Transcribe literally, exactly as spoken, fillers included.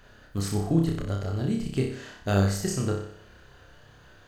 на слуху, типа дата-аналитики. Естественно,